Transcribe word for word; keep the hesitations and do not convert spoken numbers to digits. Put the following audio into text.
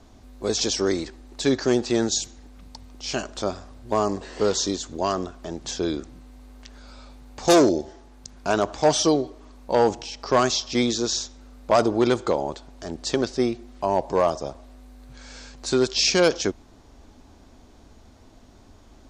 Let's just read Second Corinthians chapter one, verses one and two. Paul, an apostle of Christ Jesus by the will of God, and Timothy, our brother, to the church of